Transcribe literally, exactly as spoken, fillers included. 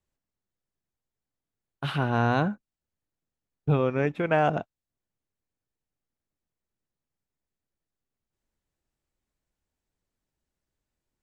Ajá. No, no he hecho nada.